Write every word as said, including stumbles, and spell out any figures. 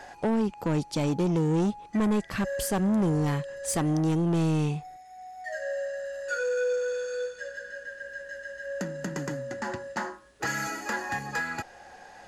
อ้อยก่อยใจได้เลยมาในคับซ้ำเหนือสำเนียงเม